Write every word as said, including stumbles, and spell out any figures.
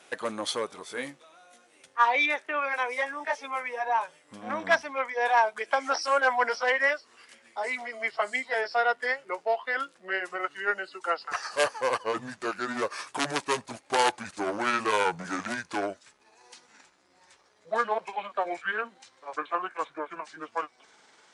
con nosotros, ¿eh? Ahí estuve una Navidad, nunca se me olvidará, mm. nunca se me olvidará, estando sola en Buenos Aires, ahí mi, mi familia de Zárate, los Vogel, me, me recibieron en su casa. Anita querida, ¿cómo están tus papis, tu abuela, Miguelito? Bueno, todos estamos bien, a pesar de que la situación aquí en España